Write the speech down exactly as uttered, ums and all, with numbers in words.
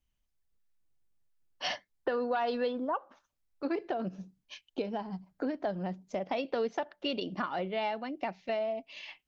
Tôi quay vlog cuối tuần, kiểu là cuối tuần là sẽ thấy tôi xách cái điện thoại ra quán cà phê,